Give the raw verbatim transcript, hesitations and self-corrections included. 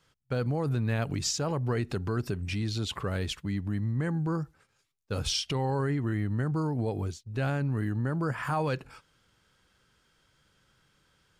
But more than that, we celebrate the birth of Jesus Christ. We remember the story. We remember what was done. We remember how it